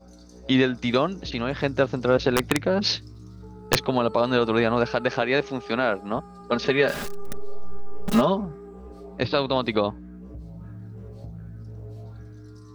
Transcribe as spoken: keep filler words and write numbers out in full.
Y del tirón, si no hay gente a las centrales eléctricas, es como el apagón del otro día, ¿no? Deja, dejaría de funcionar, ¿no? Sería... ¿No? Es automático.